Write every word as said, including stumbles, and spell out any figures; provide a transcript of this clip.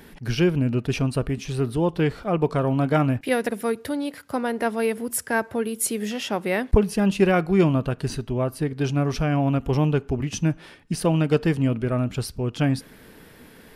grzywny do tysiąc pięćset złotych albo karą nagany. Piotr Wojtunik, Komenda Wojewódzka Policji w Rzeszowie. Policjanci reagują na takie sytuacje, gdyż naruszają one porządek publiczny i są negatywnie odbierane przez społeczeństwo.